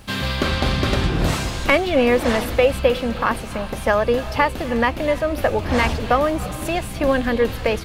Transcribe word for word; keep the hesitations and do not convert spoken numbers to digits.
Engineers in the Space Station Processing Facility tested the mechanisms that will connect Boeing's C S two one hundred spacecraft